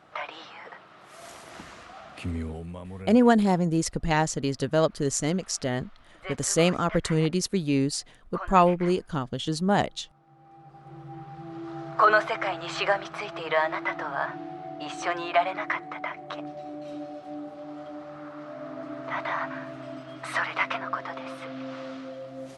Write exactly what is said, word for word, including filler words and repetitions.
Anyone having these capacities developed to the same extent, with the same opportunities for use, would probably accomplish as much.